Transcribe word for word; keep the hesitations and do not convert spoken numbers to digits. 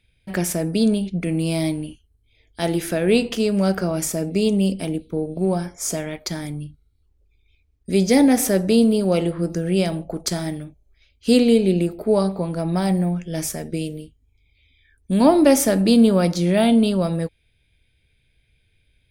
miaka sabini duniani. Alifariki mwaka wa sabini alipougua saratani. Vijana sabini walihudhuria mkutano. Hili lilikuwa kongamano la sabini. Ng'ombe sabini wa jirani wame